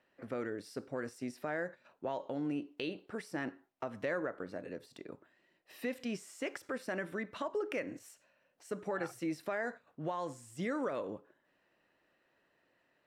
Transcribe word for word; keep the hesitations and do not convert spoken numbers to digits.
voters support a ceasefire, while only eight percent of their representatives do. fifty-six percent of Republicans support wow. a ceasefire, while zero